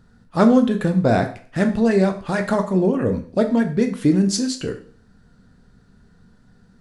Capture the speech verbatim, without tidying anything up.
I want to come back and play up High Cockalorum like my big feelin' sister.